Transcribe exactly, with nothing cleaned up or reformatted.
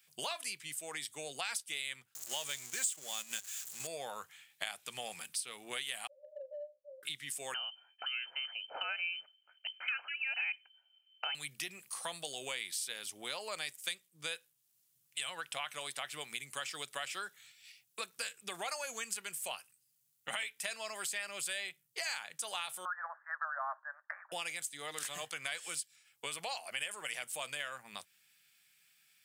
Loved E P forty's goal last game. Loving this one more at the moment. So, uh, yeah, E P forty. We didn't crumble away, says Will, and I think that, you know, Rick Tocchet always talks about meeting pressure with pressure. Look, the, the runaway wins have been fun, right? ten one over San Jose, yeah, it's a laugher. You don't see it very often. One against the Oilers on opening night was, was a ball. I mean, everybody had fun there. I'm not